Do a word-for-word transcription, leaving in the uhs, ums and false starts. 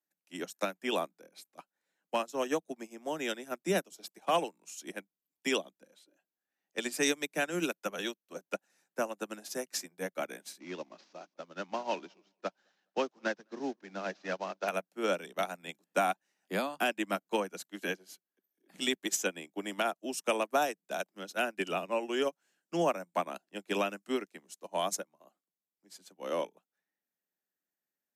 jostain tilanteesta, vaan se on joku, mihin moni on ihan tietoisesti halunnut siihen tilanteeseen. Eli se ei ole mikään yllättävä juttu, että täällä on tämmöinen seksin dekadenssi ilmassa, että tämmöinen mahdollisuus, että voiko näitä groupinaisia vaan täällä pyörii vähän niin kuin tämä Joo. Andy McCoy tässä kyseisessä klipissä, niin, kuin, niin mä uskallan väittää, että myös Andyllä on ollut jo nuorempana jonkinlainen pyrkimys tuohon asemaan, missä se voi olla.